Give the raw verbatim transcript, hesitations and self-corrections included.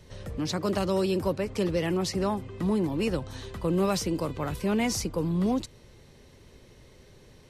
Nos ha contado hoy en COPE que el verano ha sido muy movido, con nuevas incorporaciones y con mucho...